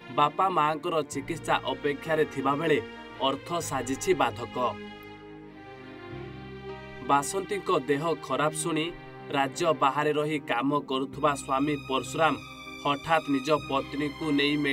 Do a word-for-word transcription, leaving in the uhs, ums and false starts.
बापा मांकर चिकित्सा अपेक्षारे थिबा बेले अर्थ साजिछि बाधक। बासंतीको देह खराब सुनी राज्य बाहर रही काम करुथुबा स्वामी परशुराम हठात निज पत्नी को नहीं